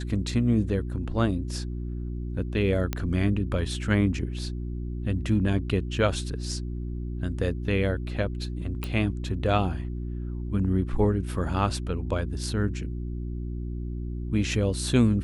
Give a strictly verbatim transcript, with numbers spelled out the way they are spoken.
continue their complaints that they are commanded by strangers and do not get justice, and that they are kept in camp to die when reported for hospital by the surgeon. We shall soon